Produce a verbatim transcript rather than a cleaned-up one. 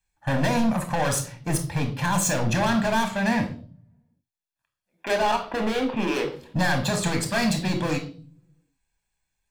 Her name, of course, is Picasso. Joanne, good afternoon. Good afternoon to you. Now, just to explain to people,